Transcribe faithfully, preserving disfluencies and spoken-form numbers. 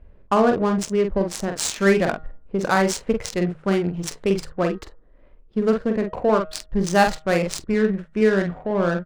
All at once Leopold sat straight up, his eyes fixed and flaming, his face white. He looked like a corpse possessed by a spirit of fear and horror.